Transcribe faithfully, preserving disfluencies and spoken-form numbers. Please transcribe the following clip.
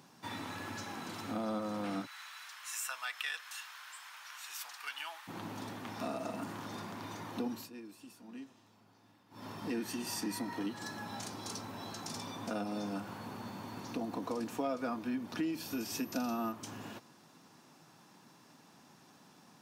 Euh... C'est sa maquette, c'est son pognon. Euh... Donc c'est aussi son livre. Et aussi c'est son prix. Euh... Donc encore une fois, Verblüff, c'est un...